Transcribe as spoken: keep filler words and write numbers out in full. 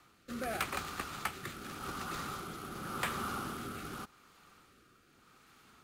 back.